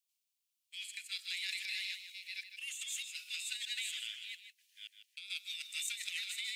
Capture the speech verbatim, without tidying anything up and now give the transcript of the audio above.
उसके साथ तैयारी करें, मेरा पुरुष